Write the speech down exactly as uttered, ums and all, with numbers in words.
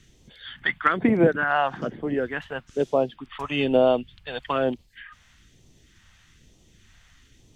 A bit grumpy, but uh, that's footy, I guess. They're, they're playing good footy and um, yeah, they're playing